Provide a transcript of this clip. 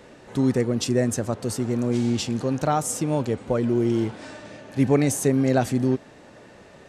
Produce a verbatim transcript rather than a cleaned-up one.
Fortuite coincidenze ha fatto sì che noi ci incontrassimo, che poi lui riponesse in me la fiducia.